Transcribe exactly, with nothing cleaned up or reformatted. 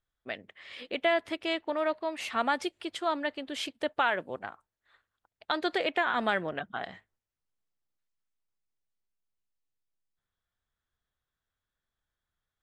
এটা থেকে কোনো রকম সামাজিক কিছু আমরা কিন্তু শিখতে পারবো না, অন্তত এটা আমার মনে হয়।